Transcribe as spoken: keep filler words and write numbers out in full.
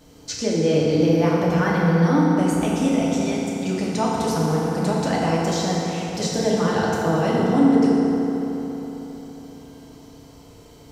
المشكلة اللي, اللي عم بتعاني منها. بس أكيد أكيد you can talk to someone, you can talk to a dietitian بتشتغل مع الأطفال. وهون بدك